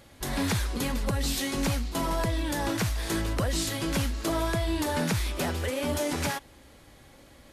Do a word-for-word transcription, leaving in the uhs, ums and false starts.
Мне больше не больно, больше не больно. Я привыкаю.